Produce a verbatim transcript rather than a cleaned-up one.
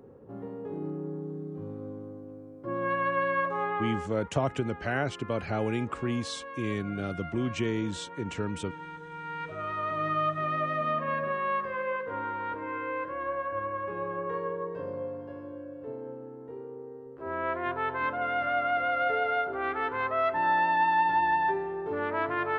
We've uh, talked in the past about how an increase in uh, the Blue Jays in terms of